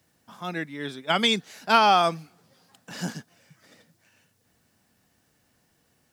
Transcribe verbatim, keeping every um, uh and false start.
A hundred years ago. I mean, um,